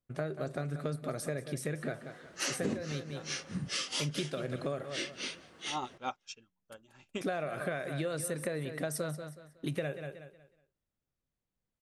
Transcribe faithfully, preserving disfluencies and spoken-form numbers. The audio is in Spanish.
Bastantes, bastantes cosas para hacer aquí cerca, cerca de mí, en Quito, en Ecuador. Ah, claro, está lleno de montañas. Claro, ajá, yo cerca de mi casa, literal,